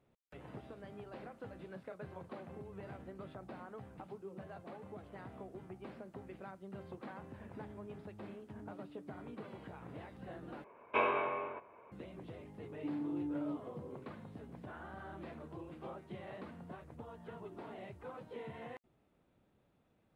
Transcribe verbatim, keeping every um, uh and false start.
Už to není legrace, takže dneska bez okouchů vyrazím do šantánu a budu hledat holku, až nějakou uvidím slnku, vyprázdním do sucha, nakloním se k ní a zašeptám jí do ucha, jak jsem na... Vím, že chci být tvůj brouk, jsem sám jako kůl v botě, tak pojď a buď moje kotě.